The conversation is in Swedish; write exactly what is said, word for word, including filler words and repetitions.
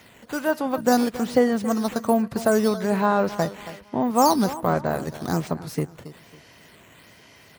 trodde att hon var den liksom tjejen som hade en massa kompisar och gjorde det här och så här. Hon var mest bara där liksom ensam på sitt